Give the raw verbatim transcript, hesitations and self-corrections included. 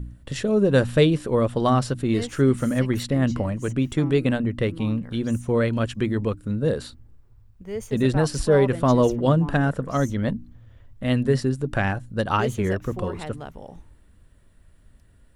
To show that a faith or a philosophy is true from every standpoint would be too big an undertaking even for a much bigger book than this. It is necessary to follow one path of argument, and this is the path that I here propose to follow.